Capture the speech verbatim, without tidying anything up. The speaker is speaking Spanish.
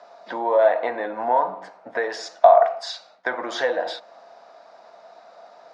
Actúa en el Mont des Arts de Bruselas.